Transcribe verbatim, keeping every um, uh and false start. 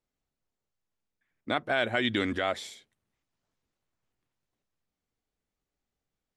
Not bad. How you doing, Josh?